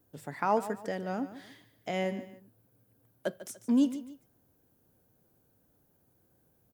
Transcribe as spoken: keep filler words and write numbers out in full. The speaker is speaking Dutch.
een verhaal vertellen. En het niet